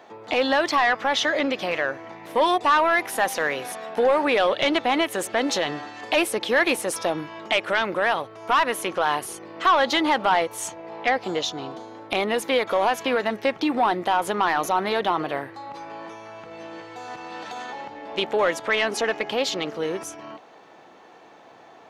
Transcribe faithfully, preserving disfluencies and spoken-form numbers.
a low tire pressure indicator, full power accessories, four-wheel independent suspension, a security system, a chrome grille, privacy glass, halogen headlights, air conditioning, and this vehicle has fewer than fifty-one thousand miles on the odometer. The Ford's pre-owned certification includes